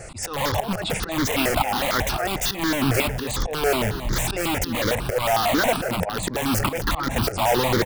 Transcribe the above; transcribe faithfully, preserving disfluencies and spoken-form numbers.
So a whole bunch of friends in there are trying to get this whole thing together for uh, another friend of ours who does great conferences all over the